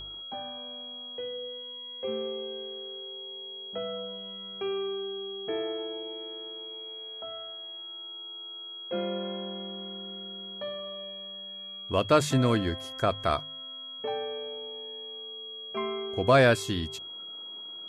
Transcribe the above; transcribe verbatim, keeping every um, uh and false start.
私の行き方。小林一。